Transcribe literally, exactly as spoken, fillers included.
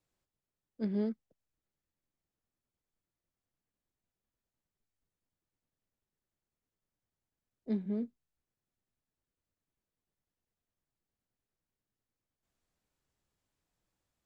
Mhm. Mhm.